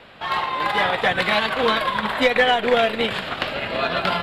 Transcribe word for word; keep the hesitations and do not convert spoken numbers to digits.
Macam negara aku mesti adalah dua hari ni.